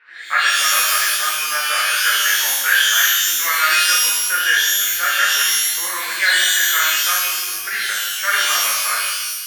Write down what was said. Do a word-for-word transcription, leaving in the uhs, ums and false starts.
Adeguata analizzando una data certe complessa. Într-o analiză făcută de Publicația Politico, România este candidatul surpriză și are un avantaj